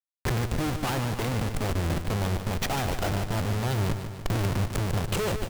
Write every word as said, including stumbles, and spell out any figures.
to improve my identity for my child. I don't have money to improve my kid.